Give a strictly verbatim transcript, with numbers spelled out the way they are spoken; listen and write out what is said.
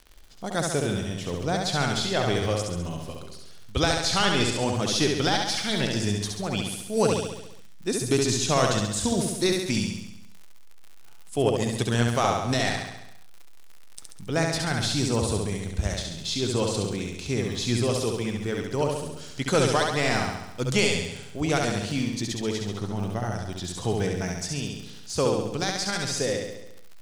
Like I said in the intro, Blac Chyna, she out here hustling motherfuckers. Blac Chyna is on her shit. Blac Chyna is in twenty forty. This bitch is charging two hundred fifty dollars for an Instagram follow. Now, Blac Chyna, she is also being compassionate. She is also being caring. She is also being very thoughtful. Because right now, again, we are in a huge situation with coronavirus, which is COVID nineteen. So Blac Chyna said,